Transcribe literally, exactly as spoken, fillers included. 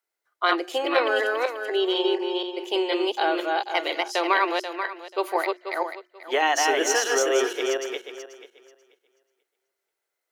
on the kingdom of earth meeting the kingdom of uh, heaven. So, Martin, go for it. Yeah, so this is really